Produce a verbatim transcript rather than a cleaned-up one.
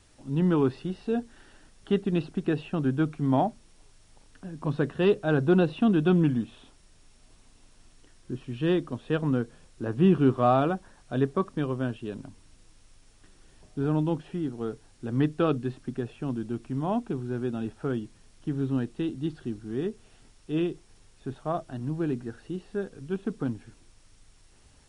numéro six, qui est une explication du document consacré à la donation de Domnulus. Le sujet concerne la vie rurale à l'époque mérovingienne. Nous allons donc suivre la méthode d'explication du document que vous avez dans les feuilles qui vous ont été distribuées, et ce sera un nouvel exercice de ce point de vue.